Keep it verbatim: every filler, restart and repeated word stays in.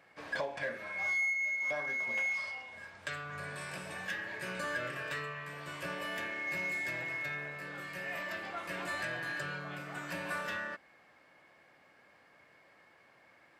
called Paradise by request.